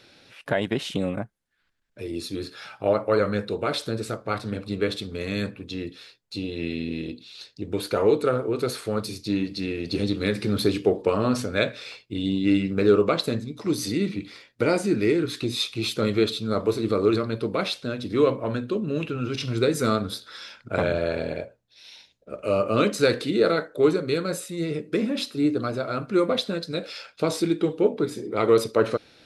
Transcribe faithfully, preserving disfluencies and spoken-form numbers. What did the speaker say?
ficar investindo, né? É isso, isso. Ó- Olha, aumentou bastante essa parte mesmo de investimento, de, de, de buscar outra, outras fontes de, de, de rendimento que não seja de poupança, né? E melhorou bastante. Inclusive, brasileiros que, que estão investindo na Bolsa de Valores aumentou bastante, viu? Aumentou muito nos últimos dez anos. Então, É, a- Antes aqui era coisa mesmo assim, bem restrita, mas a- ampliou bastante, né? Facilitou um pouco. esse- Agora você pode fazer.